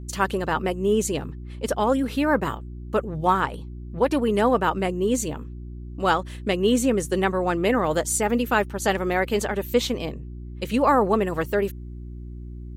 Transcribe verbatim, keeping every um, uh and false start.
talking about magnesium. It's all you hear about. But why? What do we know about magnesium? Well, magnesium is the number one mineral that seventy-five percent of Americans are deficient in. If you are a woman over thirty